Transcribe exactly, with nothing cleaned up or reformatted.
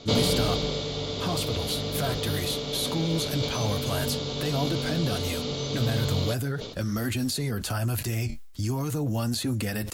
Let me stop. Hospitals, factories, schools, and power plants, they all depend on you. No matter the weather, emergency, or time of day, you're the ones who get it